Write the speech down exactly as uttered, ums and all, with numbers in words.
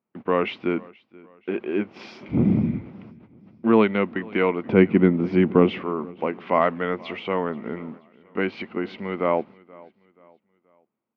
brushed it. It's really no big deal to take it into ZBrush for like five minutes or so and, and basically smooth out